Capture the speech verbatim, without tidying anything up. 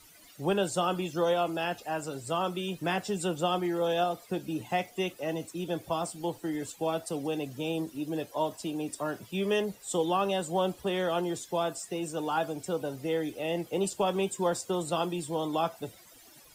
Win a Zombies Royale match as a zombie. Matches of Zombie Royale could be hectic, and it's even possible for your squad to win a game even if all teammates aren't human, so long as one player on your squad stays alive until the very end. Any squad mates who are still zombies will unlock the